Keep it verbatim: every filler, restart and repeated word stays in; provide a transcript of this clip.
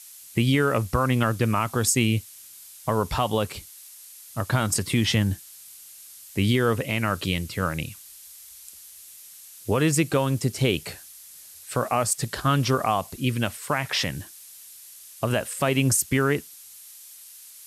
the year of burning our democracy, our republic, our constitution, the year of anarchy and tyranny. What is it going to take for us to conjure up even a fraction of that fighting spirit